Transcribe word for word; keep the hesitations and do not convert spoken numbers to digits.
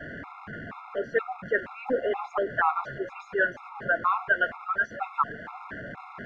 El seu objectiu era assaltar les posicions de treball de la corona espanyola.